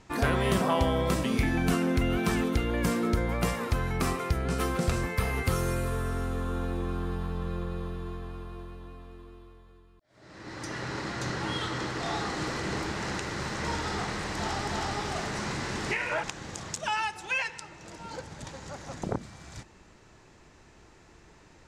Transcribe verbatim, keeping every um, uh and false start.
coming home to you.